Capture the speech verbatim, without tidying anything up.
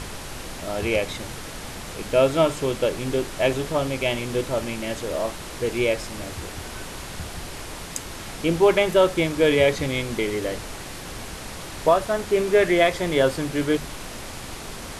uh, reaction. It does not show the exothermic and endothermic nature of the reaction as well. Importance of chemical reaction in daily life. First one, chemical reaction helps in prevent